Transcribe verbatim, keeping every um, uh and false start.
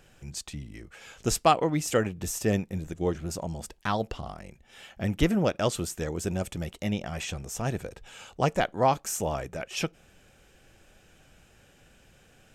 to you. The spot where we started to descend into the gorge was almost alpine, and given what else was there, was enough to make any eye shun the sight of it. Like that rock slide that shook